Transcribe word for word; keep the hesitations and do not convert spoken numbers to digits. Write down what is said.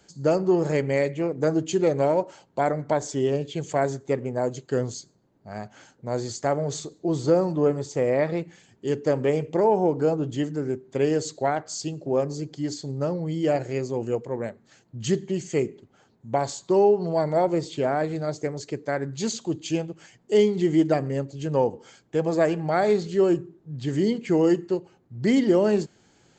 dando remédio, dando Tilenol para um paciente em fase terminal de câncer. Né? Nós estávamos usando o M C R e também prorrogando dívida de três, quatro, cinco anos e que isso não ia resolver o problema. Dito e feito, bastou uma nova estiagem, nós temos que estar discutindo endividamento de novo. Temos aí mais de vinte e oito bilhões